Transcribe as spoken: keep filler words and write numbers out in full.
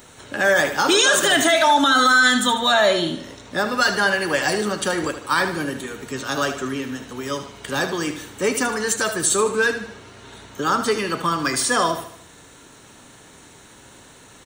All right. I'm he is going to take all my lines away. I'm about done anyway. I just want to tell you what I'm going to do because I like to reinvent the wheel. Because I believe they tell me this stuff is so good that I'm taking it upon myself